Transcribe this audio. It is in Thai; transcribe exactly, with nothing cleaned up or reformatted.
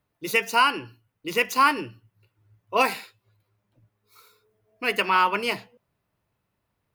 reception reception โอ๊ยเมื่อไหร่จะมาวะเนี่ย